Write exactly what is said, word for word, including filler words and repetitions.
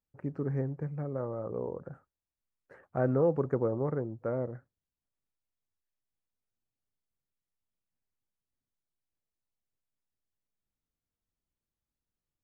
poquito urgente es la lavadora. Ah, no, porque podemos rentar.